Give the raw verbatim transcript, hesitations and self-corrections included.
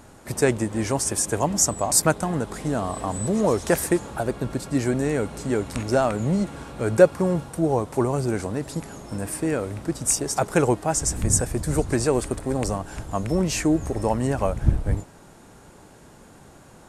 Avec des, des gens, c'était vraiment sympa. Ce matin, on a pris un, un bon café avec notre petit déjeuner qui, qui nous a mis d'aplomb pour, pour le reste de la journée. Puis on a fait une petite sieste. Après le repas, ça, ça, fait, ça fait toujours plaisir de se retrouver dans un, un bon lit chaud pour dormir.